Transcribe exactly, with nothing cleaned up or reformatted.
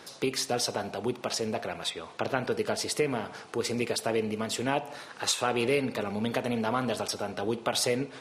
pics del setanta-vuit per cent de cremació. Per tant, tot i que el sistema poguéssim dir que està ben dimensionat, es fa evident que en el moment que tenim demandes del setanta-vuit per cent